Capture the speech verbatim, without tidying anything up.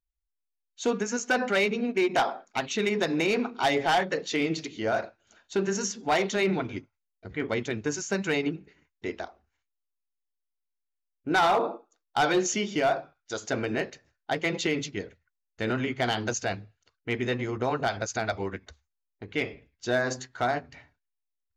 So this is the training data. Actually, the name I had changed here. So this is Y-train only. Okay, Y-train. This is the training data. Now I will see here. Just a minute. I can change here. Then only you can understand. Maybe that you don't understand about it. Okay, just cut